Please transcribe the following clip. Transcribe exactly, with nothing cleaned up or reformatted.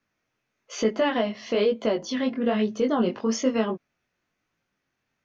Cet arrêt fait état d'irrégularités dans les procès-verbaux.